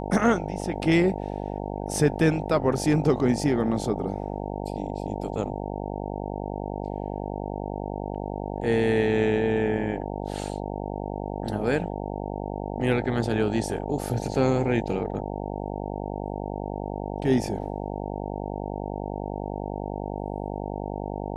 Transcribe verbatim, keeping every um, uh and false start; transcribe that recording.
dice que setenta por ciento coincide con nosotros. Sí, sí, total. Eh... A ver. Mira lo que me salió. Dice, uff, este está rarito, la verdad. ¿Qué dice?